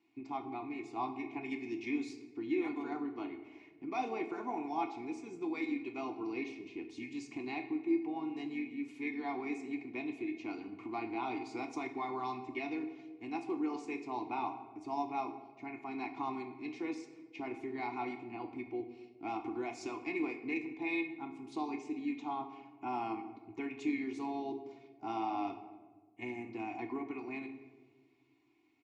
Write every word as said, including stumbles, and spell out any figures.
and talk about me. So I'll get, kind of give you the juice for you and for everybody. And by the way, for everyone watching, this is the way you develop relationships. You just connect with people, and then you, you figure out ways that you can benefit each other and provide value. So that's like why we're on together, and that's what real estate's all about. It's all about trying to find that common interest, try to figure out how you can help people uh, progress. So anyway, Nathan Payne, I'm from Salt Lake City, Utah. Um, I'm thirty-two years old, uh, and uh, I grew up in Atlanta.